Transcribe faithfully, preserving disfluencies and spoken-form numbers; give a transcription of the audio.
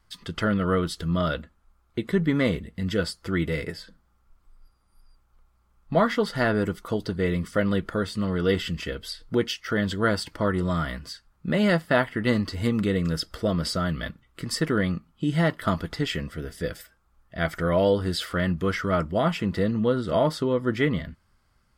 to turn the roads to mud, it could be made in just three days. Marshall's habit of cultivating friendly personal relationships, which transgressed party lines, may have factored into him getting this plum assignment, considering he had competition for the fifth. After all, his friend Bushrod Washington was also a Virginian.